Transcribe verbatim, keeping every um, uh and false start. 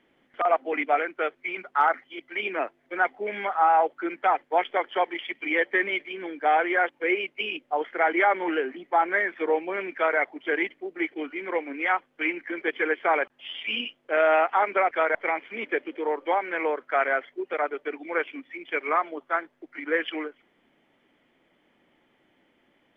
Sala polivalentă fiind arhiplină. Până acum au cântat Vostok Chobi și prietenii din Ungaria, Feidi, australianul libanez român care a cucerit publicul din România prin cântecele sale. Și uh, Andra, care transmite tuturor doamnelor care ascultă Radio Târgu Mureș un sincer la mulți ani cu prilejul